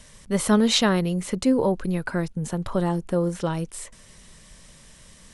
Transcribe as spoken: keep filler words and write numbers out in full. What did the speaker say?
The sun is shining, so do open your curtains and put out those lights.